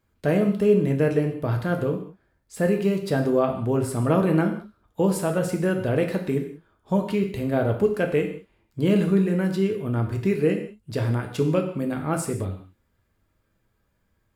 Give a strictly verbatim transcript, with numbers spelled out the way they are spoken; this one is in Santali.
ᱛᱟᱭᱚᱢᱛᱮ ᱱᱮᱫᱟᱨᱞᱮᱱᱰ ᱯᱟᱦᱴᱟ ᱫᱚ ᱥᱟᱹᱨᱤᱜᱮ ᱪᱟᱸᱫᱳᱣᱟᱜ ᱵᱚᱞ ᱥᱟᱢᱲᱟᱣ ᱨᱮᱱᱟᱜ ᱚᱥᱟᱫᱟᱥᱤᱫᱟᱹ ᱫᱟᱲᱮ ᱠᱷᱟᱹᱛᱤᱨ ᱦᱚᱠᱤ ᱴᱷᱮᱸᱜᱟ ᱨᱟᱹᱯᱩᱫ ᱠᱟᱛᱮ ᱧᱮᱞ ᱦᱩᱭ ᱞᱮᱱᱟ ᱡᱮ ᱚᱱᱟ ᱵᱷᱤᱛᱤᱨ ᱨᱮ ᱡᱟᱦᱟᱱᱟᱜ ᱪᱩᱢᱵᱚᱠ ᱢᱮᱱᱟᱜᱼᱟ ᱥᱮ ᱵᱟᱝ ᱾